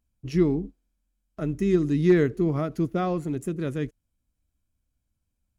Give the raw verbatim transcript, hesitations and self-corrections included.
Jew until the year two thousand, et cetera.